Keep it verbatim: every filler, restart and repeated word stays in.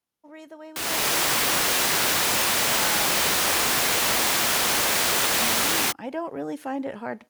read the way we did. I don't really find it hard to